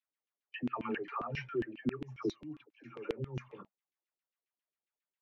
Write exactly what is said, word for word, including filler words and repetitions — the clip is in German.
Die amerikanische Regierung versucht, die Verwendung von